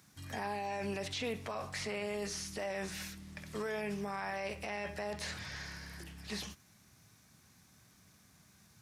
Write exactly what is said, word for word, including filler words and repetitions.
Um, they've chewed boxes, they've ruined my airbed. Just